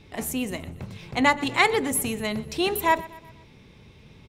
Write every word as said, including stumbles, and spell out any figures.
a season. And at the end of the season, teams have